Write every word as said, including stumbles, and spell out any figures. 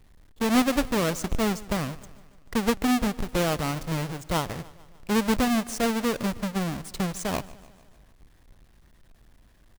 He had never before supposed that, could Wickham be prevailed on to marry his daughter, it would be done with so little inconvenience to himself.